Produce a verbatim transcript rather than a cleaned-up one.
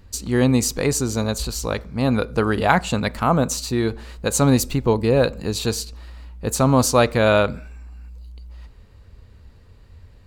You're in these spaces and it's just like, man, the, the reaction, the comments to that some of these people get is just, it's almost like a,